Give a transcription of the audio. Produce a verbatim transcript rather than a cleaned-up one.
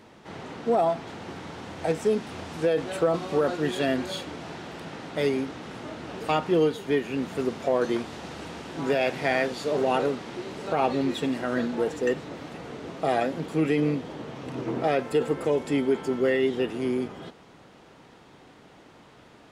Well, I think that Trump represents a populist vision for the party that has a lot of problems inherent with it, uh, including uh, difficulty with the way that he